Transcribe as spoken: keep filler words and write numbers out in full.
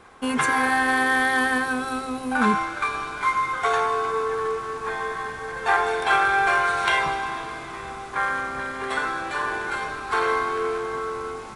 town.